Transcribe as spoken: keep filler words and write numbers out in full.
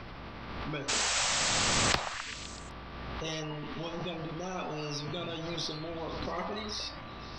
But and what we're gonna do now is we're gonna use some more properties